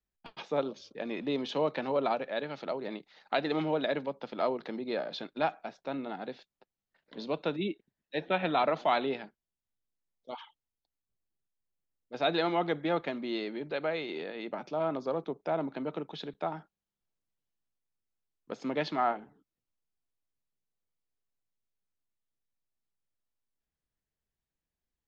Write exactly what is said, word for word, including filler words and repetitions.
ما حصلش يعني. ليه؟ مش هو كان هو اللي عار- عارفها في الاول يعني؟ عادل امام هو اللي عرف بطه في الاول، كان بيجي عشان، لا استنى انا عرفت. مش بطه دي، سيد صالح اللي عرفه عليها. صح. بس عادل امام معجب بيها، وكان بي... بيبدا بقى ي- يبعت لها نظرات وبتاع لما كان بياكل الكشري بتاعها. بس ما جاش معاه.